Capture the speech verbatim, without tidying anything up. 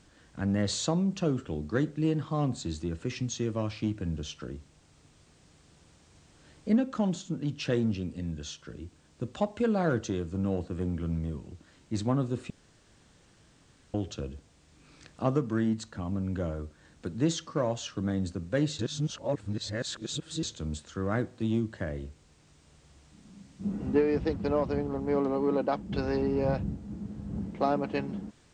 and their sum total greatly enhances the efficiency of our sheep industry. In a constantly changing industry, the popularity of the North of England mule is one of the few altered. Other breeds come and go, but this cross remains the basis of this systems throughout the U K. Do you think the North of England mule will adapt to the uh, climate in